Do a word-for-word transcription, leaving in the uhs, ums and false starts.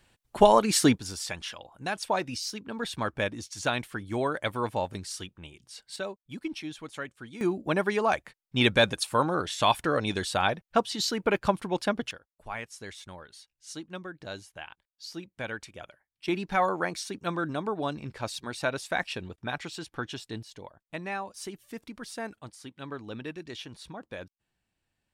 Quality sleep is essential, and that's why the Sleep Number Smart Bed is designed for your ever-evolving sleep needs. So you can choose what's right for you whenever you like. Need a bed that's firmer or softer on either side? Helps you sleep at a comfortable temperature. Quiets their snores. Sleep Number does that. Sleep better together. J D Power ranks Sleep Number number one in customer satisfaction with mattresses purchased in-store. And now, save fifty percent on Sleep Number limited edition smart beds